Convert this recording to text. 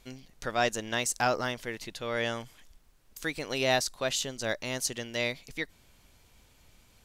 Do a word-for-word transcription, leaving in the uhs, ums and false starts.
provides a nice outline for the tutorial. Frequently asked questions are answered in there. If you're